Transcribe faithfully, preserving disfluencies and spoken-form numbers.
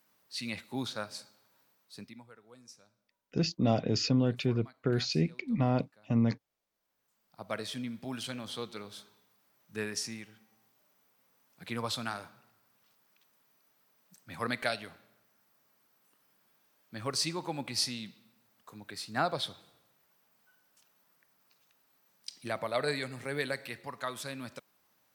sin excusas, sentimos vergüenza. This knot is similar to the Persic knot and the aparece un impulso en nosotros de decir, aquí no pasó nada. Mejor me callo. Mejor sigo como que si, como que si nada pasó. Y la palabra de Dios nos revela que es por causa de nuestra